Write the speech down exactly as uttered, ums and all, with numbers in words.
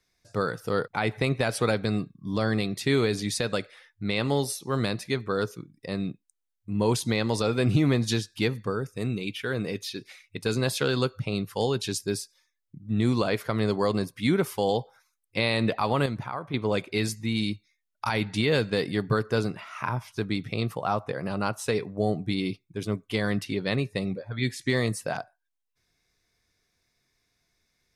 birth. Or I think that's what I've been learning too, as you said, like mammals were meant to give birth, and most mammals other than humans just give birth in nature. And it's just, it doesn't necessarily look painful. It's just this new life coming into the world, and it's beautiful. And I want to empower people. Like, is the idea that your birth doesn't have to be painful out there. Now, not to say it won't be, there's no guarantee of anything, but have you experienced that?